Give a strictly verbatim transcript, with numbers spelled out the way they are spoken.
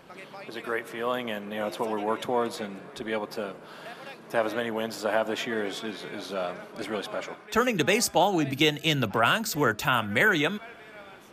is a great feeling, and you know it's what we work towards, and to be able to to have as many wins as I have this year is is is, uh, is really special. Turning to baseball, we begin in the Bronx, where Tom Merriam